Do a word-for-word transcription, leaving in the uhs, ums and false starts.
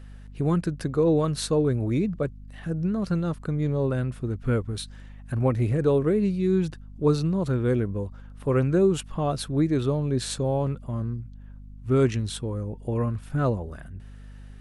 He wanted to go on sowing wheat, but had not enough communal land for the purpose, and what he had already used was not available, for in those parts wheat is only sown on virgin soil or on fallow land.